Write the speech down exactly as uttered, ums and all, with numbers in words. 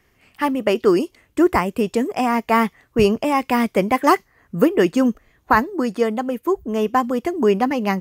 hai mươi bảy tuổi, trú tại thị trấn Eak, huyện Eak, tỉnh Đắk Lắk, với nội dung khoảng mười giờ năm mươi phút ngày ba mươi tháng mười năm hai nghìn